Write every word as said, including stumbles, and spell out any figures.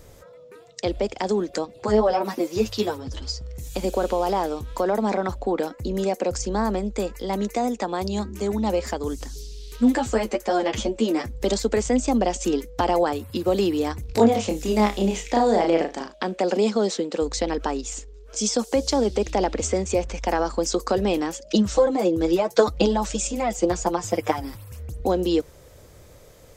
El pez adulto puede volar más de diez kilómetros. Es de cuerpo ovalado, color marrón oscuro y mide aproximadamente la mitad del tamaño de una abeja adulta. Nunca fue detectado en Argentina, pero su presencia en Brasil, Paraguay y Bolivia pone a Argentina en estado de alerta ante el riesgo de su introducción al país. Si sospecha o detecta la presencia de este escarabajo en sus colmenas, informe de inmediato en la oficina del SENASA más cercana o envíe